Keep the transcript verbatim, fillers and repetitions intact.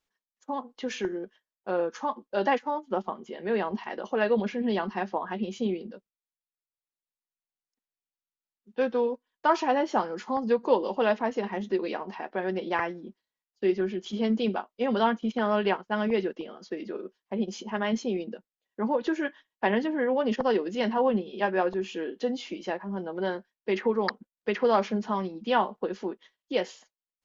窗就是呃窗呃带窗子的房间，没有阳台的。后来给我们升成阳台房，还挺幸运的。对都，当时还在想有窗子就够了，后来发现还是得有个阳台，不然有点压抑。所以就是提前订吧，因为我们当时提前了两三个月就订了，所以就还挺幸还蛮幸运的。然后就是反正就是如果你收到邮件，他问你要不要就是争取一下，看看能不能被抽中，被抽到升舱，你一定要回复 yes。